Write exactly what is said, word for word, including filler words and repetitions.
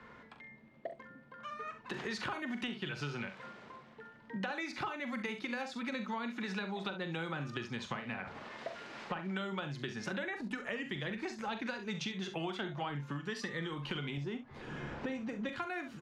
It's kind of ridiculous, isn't it? That is kind of ridiculous. We're going to grind for these levels like they're no man's business right now. Like no man's business. I don't have to do anything. I could, I could like legit just auto grind through this and it will kill them easy. They, they, they kind of